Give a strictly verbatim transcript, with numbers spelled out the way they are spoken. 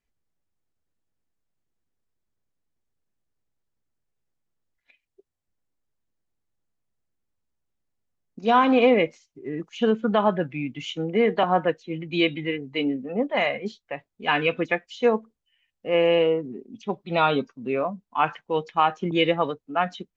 Yani evet, e, Kuşadası daha da büyüdü şimdi. Daha da kirli diyebiliriz denizini de işte. Yani yapacak bir şey yok. E, çok bina yapılıyor. Artık o tatil yeri havasından çıktı.